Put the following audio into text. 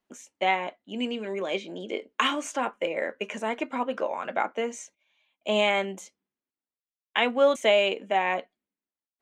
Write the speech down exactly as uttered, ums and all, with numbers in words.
that you didn't even realize you needed. I'll stop there because I could probably go on about this. And I will say that